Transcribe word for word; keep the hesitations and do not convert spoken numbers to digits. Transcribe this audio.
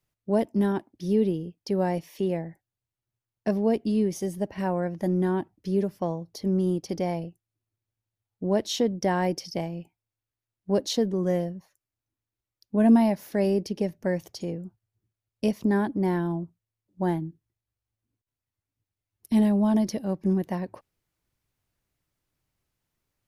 What not beauty do I fear? Of what use is the power of the not beautiful to me today? What should die today? What should live? What am I afraid to give birth to? If not now, when? And I wanted to open with that quote.